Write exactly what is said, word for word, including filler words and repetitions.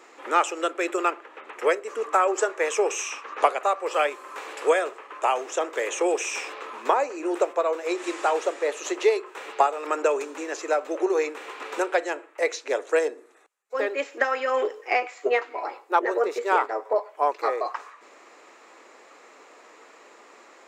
Nasundan pa ito ng twenty-two thousand pesos. Pagkatapos ay twelve thousand pesos. May inutang pa raw na eighteen thousand pesos si Jake para naman daw hindi na sila guguluhin ng kanyang ex-girlfriend. Buntis daw yung ex niya po. Nabuntis, Nabuntis niya? niya daw po. Okay. Opo.